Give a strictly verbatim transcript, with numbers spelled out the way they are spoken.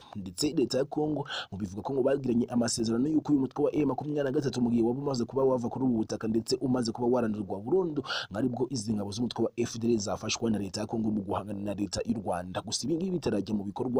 ndetse leta ya Kongo mu bivuga ko ngo bagiranye amasezerano y'uko uyu mutwe wa M makumyabiri na gatatu mu gihe waba umaze kuba wava kuri ubu butaka ndetse umaze kuba waranirwa burundu ngaribwo izi ngabo z'umutwe wa F D L zafashwa na leta ya Kongo mu guhangana na leta y'u Rwanda. Gusa ibi ngibi bitarajya mu bikorwa